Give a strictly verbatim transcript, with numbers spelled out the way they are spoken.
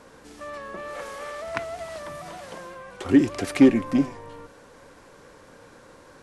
طريقة تفكيرك دي